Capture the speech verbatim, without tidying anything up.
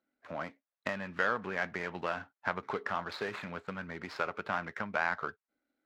point. And invariably, I'd be able to have a quick conversation with them and maybe set up a time to come back or